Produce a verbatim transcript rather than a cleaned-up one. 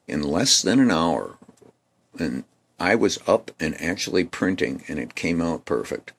in less than an hour. And I was up and actually printing, and it came out perfect.